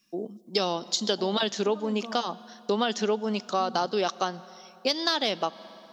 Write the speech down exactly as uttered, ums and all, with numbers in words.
오 야 진짜 너 말 들어보니까 너 말 들어보니까 나도 약간 옛날에 막